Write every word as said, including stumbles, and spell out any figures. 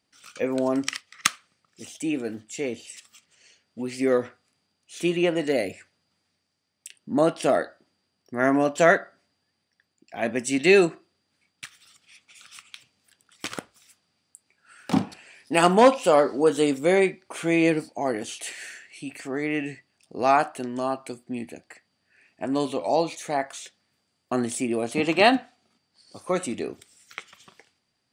everyone, it's Steven Chase with your C D of the day. Mozart. Remember Mozart? I bet you do. Now, Mozart was a very creative artist. He created lots and lots of music. And those are all his tracks on the C D. Want to see it again? Of course you do.